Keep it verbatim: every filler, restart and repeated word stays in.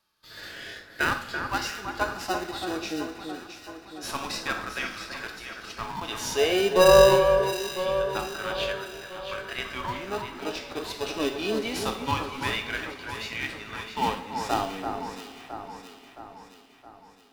Так на самом деле все очень... Саму себя продает картинку, там выходит Сейбл, там, короче, портреты руинов, короче, какой-то сплошной инди с одной-двумя играми, в серьезнее, но и то сам.